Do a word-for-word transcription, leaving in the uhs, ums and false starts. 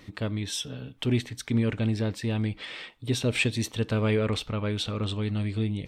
s turistickými organizáciami, kde sa všetci stretávajú a rozprávajú sa o rozvoji nových liniek.